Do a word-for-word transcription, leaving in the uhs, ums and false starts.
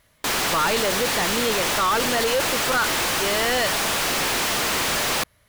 வாயில இருந்து தண்ணியை என் கால் மேலேயே துப்புறான்.